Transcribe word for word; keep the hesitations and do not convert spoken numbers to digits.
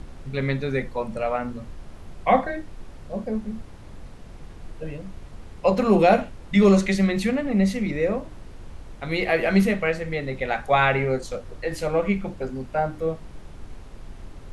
Simplemente es de contrabando. Ok, ok, ok. Está bien. Otro lugar, digo, los que se mencionan en ese video, a mí, a, a mí se me parecen bien, de que el acuario, el, zo- el zoológico, pues no tanto.